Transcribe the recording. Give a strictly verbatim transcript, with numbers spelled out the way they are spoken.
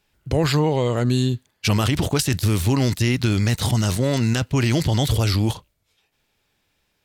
Bonjour Rémi. Jean-Marie, pourquoi cette volonté de mettre en avant Napoléon pendant trois jours ?